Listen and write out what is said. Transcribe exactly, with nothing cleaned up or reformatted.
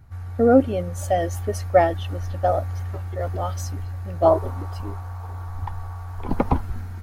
Herodian says this grudge was developed after a lawsuit involving the two.